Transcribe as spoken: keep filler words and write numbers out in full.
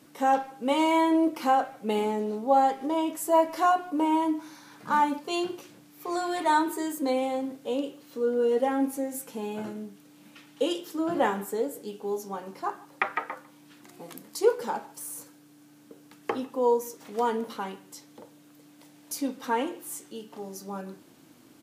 Cup man, cup man, what makes a cup man? I think fluid ounces, man, eight fluid ounces can. Eight fluid ounces equals one cup. And two cups equals one pint. Two pints equals one